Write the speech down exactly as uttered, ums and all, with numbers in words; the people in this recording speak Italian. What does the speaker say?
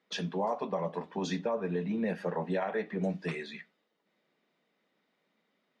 accentuato dalla tortuosità delle linee ferroviarie piemontesi.